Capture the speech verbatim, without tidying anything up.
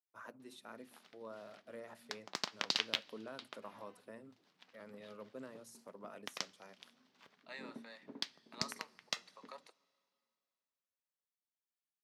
محدش عارف هو رايح فين لو كده، كلها اقتراحات فاهم. يعني ربنا ييسر بقى، لسه مش عارف. ايوه فاهم. انا اصلا كنت فكرت